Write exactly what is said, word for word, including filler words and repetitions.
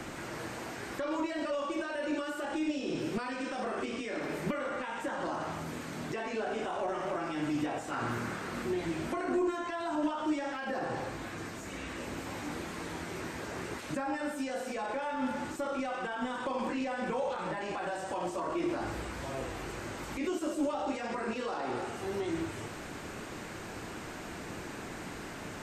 Kemudian kalau kita ada di masa kini, mari kita berpikir, berkacalah. Jadilah kita orang-orang yang bijaksana. Pergunakanlah waktu yang ada. Jangan sia-siakan setiap dana pemberian doa daripada sponsor kita. Itu sesuatu yang bernilai.